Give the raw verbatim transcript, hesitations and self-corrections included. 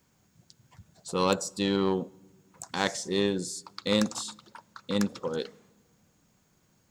So let's do x is int input